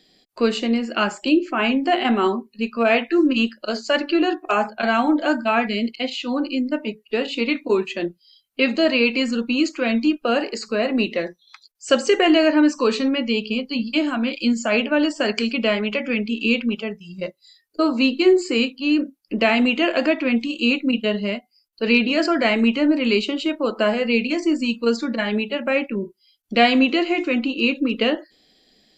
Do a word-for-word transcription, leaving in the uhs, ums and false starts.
Question is asking find the amount required to make a circular path around a garden as shown in the picture shaded portion if the rate is rupees twenty per square meter. सबसे पहले अगर हम इस question में देखें तो ये हमें इनसाइड वाले सर्कल की डायमीटर अट्ठाईस मीटर दी है, तो वी कैन से कि डायमीटर अगर अट्ठाईस मीटर है तो रेडियस और डायमीटर में रिलेशनशिप होता है radius is equals to diameter by two. Diameter है अट्ठाईस मीटर